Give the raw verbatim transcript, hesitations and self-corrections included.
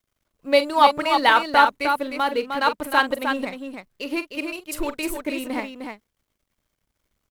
ਮੈਨੂੰ ਆਪਣੇ ਲੈਪਟਾਪ 'ਤੇ ਫ਼ਿਲਮਾਂ ਦੇਖਣਾ ਪਸੰਦ ਨਹੀਂ ਹੈ। ਇਹ ਕਿੰਨੀ ਛੋਟੀ ਸਕਰੀਨ ਹੈ।